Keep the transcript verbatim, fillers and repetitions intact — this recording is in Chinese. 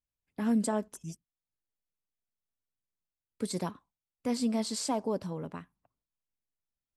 然后你知道极不知道，但是应该是晒过头了吧？